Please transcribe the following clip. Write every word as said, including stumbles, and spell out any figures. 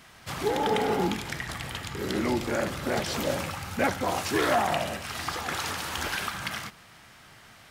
Ludzie straszne, jak to?